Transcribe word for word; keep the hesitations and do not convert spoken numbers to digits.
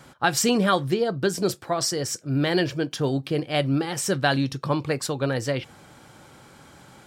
I've seen how their business process management tool can add massive value to complex organizations.